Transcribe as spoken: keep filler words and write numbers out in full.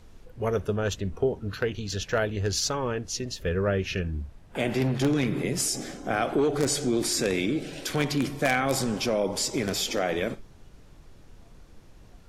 one of the most important treaties Australia has signed since Federation. And in doing this, uh, AUKUS will see twenty thousand jobs in Australia.